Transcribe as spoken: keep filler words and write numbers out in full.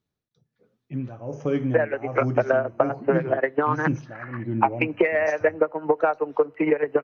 Livello di, per, per la Palazzo della Regione affinché venga convocato un consiglio regionale